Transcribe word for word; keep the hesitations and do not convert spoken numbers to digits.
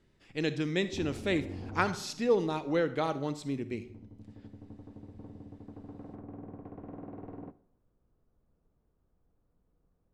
in a dimension of faith, I'm still not where God wants me to be.